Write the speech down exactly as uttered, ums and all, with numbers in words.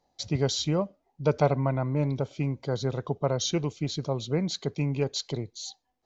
Investigació, determenament de finques i recuperació d'ofici dels béns que tingui adscrits.